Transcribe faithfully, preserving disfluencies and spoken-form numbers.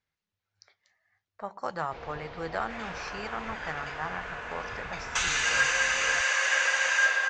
Poco dopo le due donne uscirono per andare alla corte d'assillo.